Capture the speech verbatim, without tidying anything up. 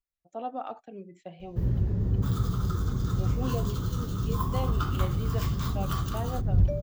الطلبة أكتر ما بتفهّموا، وفي مدرسين جدًا لذيذة في الشرح، مش عايزة أفهّمها.